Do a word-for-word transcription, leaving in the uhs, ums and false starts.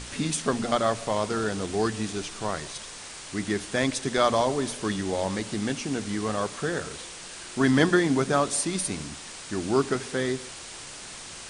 Peace from God our Father and the Lord Jesus Christ. We give thanks to God always for you all, making mention of you in our prayers, remembering without ceasing your work of faith,